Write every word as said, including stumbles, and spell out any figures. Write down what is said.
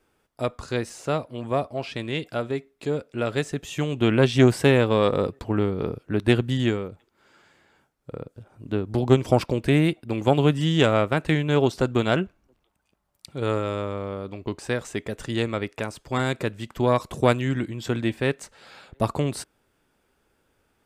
Après ça, on va enchaîner avec euh, la réception de l'A J Auxerre euh, pour le, le derby euh, euh, de Bourgogne-Franche-Comté. Donc vendredi à vingt et une heures au Stade Bonal. Euh, donc Auxerre, c'est quatrième avec quinze points, quatre victoires, trois nuls, une seule défaite. Par contre,